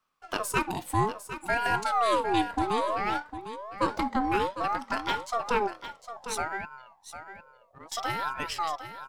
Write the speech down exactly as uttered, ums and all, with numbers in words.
Cảnh sát địa phương vừa lo cho mẹ em của này. Vụ tấn công này là bắt tội ác chiến tranh. Sorry, sorry. Stay on mission.